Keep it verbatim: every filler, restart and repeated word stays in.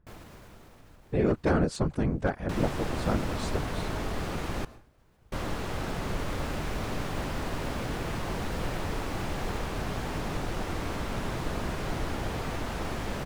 They looked down at something that had muffled the sound of his steps.